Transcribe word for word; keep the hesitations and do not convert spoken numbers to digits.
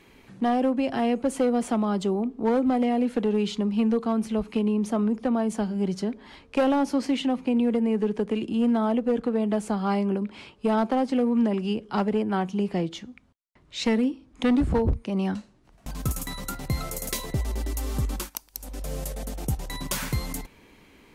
Nairobi Ayyappa Seva സമാജവും world Malayali ഫെഡറേഷനും Hindu council of കെനിയയും സംയുക്തമായി സഹകരിച്ച് Kerala association of കെനിയയുടെ നേതൃത്വത്തിൽ ഈ നാലു പേർക്ക് വേണ്ട സഹായങ്ങളും യാത്രാചിലവും നൽകി അവരെ നാട്ടിലേക്ക് അയച്ചു. Sherry, twenty four Kenya.